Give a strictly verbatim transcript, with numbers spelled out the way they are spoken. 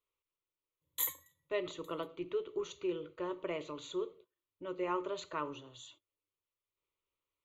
Penso que l'actitud hostil que ha pres el Sud no té altres causes.